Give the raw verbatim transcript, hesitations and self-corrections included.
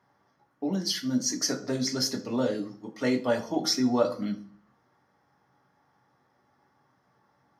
All instruments except those listed below were played by Hawksley workmen.